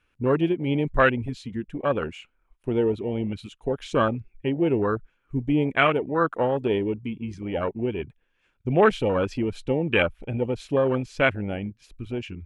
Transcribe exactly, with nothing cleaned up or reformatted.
Nor did it mean imparting his secret to others, for there was only Missus Cork's son, a widower, who being out at work all day would be easily outwitted, the more so as he was stone deaf and of a slow and saturnine disposition.